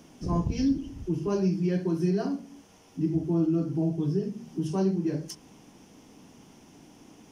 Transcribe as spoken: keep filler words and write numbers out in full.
tranquille, ou soit il vient causer là, il pour l'autre bon causer, ou soit il pour dire